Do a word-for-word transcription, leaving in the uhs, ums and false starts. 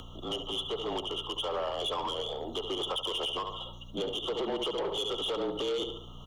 me entristece mucho escuchar a Jaume decir estas cosas, ¿no? Me entristece mucho porque precisamente